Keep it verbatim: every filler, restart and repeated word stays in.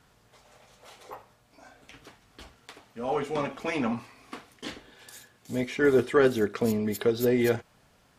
You always want to clean them. Make sure the threads are clean because they uh,